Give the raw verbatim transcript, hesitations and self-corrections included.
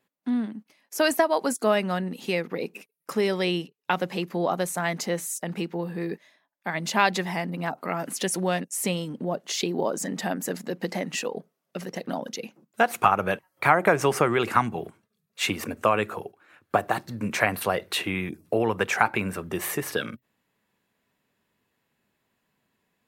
Mm. So is that what was going on here, Rick? Clearly other people, other scientists and people who are in charge of handing out grants just weren't seeing what she was in terms of the potential of the technology. That's part of it. Kariko is also really humble. She's methodical, but that didn't translate to all of the trappings of this system.